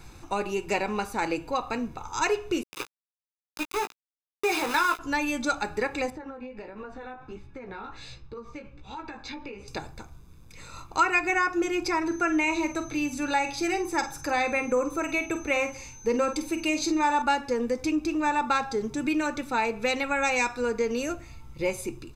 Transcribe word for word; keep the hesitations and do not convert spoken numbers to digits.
और ये गरम मसाले को अपन बारीक पीसते हैं ना। अपना ये जो अदरक लहसुन और ये गरम मसाला पीसते ना तो उससे बहुत अच्छा टेस्ट आता। और अगर आप मेरे चैनल पर नए हैं तो please do like share and subscribe and don't forget to press the notification वाला बटन, द टिंग टिंग वाला button to be notified whenever I upload a new recipe.